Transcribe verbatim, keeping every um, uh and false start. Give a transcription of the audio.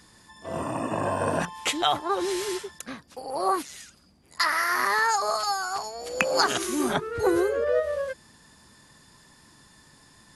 Uff. Au.